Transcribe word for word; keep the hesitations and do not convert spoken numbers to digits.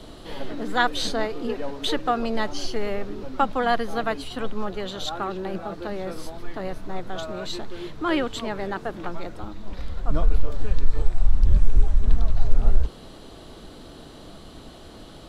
zawsze i przypominać, popularyzować wśród młodzieży szkolnej, bo to jest, to jest najważniejsze. Moi uczniowie na pewno wiedzą. No.